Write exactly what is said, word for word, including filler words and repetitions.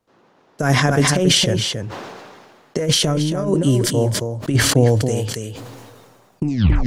thy habitation. There shall no evil befall thee.